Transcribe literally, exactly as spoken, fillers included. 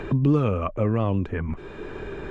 blur around him.